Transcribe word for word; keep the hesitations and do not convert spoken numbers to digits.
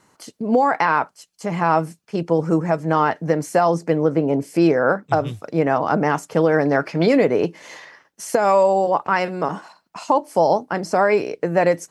t- more apt to have people who have not themselves been living in fear mm-hmm. of, you know, a mass killer in their community. So I'm hopeful. I'm sorry that it's